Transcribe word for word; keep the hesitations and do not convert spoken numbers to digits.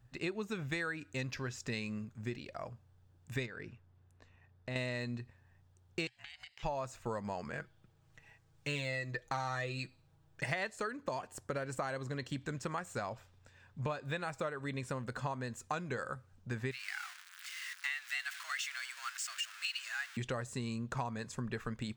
It was a very interesting video. Very. And it paused for a moment. And I had certain thoughts, but I decided I was going to keep them to myself. But then I started reading some of the comments under the video. And then, of course, you know, you go on to social media. You start seeing comments from different people.